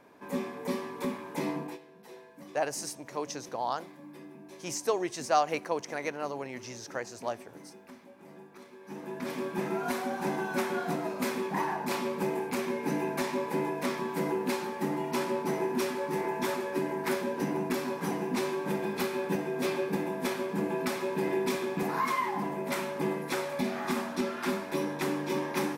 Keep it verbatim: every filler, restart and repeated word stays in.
That assistant coach is gone. He still reaches out, hey, coach, can I get another one of your Jesus Christ's life yards?